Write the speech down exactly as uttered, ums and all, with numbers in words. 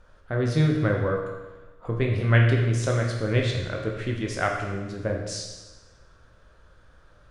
I resumed my work, hoping he might give me some explanation of the previous afternoon's events.